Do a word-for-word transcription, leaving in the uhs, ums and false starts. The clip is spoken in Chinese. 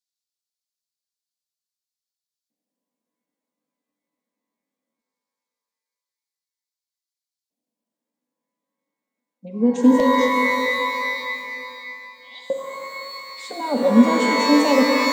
你不说春夏是吗？我们家是春夏的。